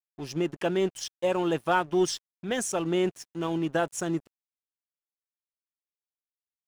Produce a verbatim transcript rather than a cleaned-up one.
Os medicamentos eram levados mensalmente na unidade sanitária.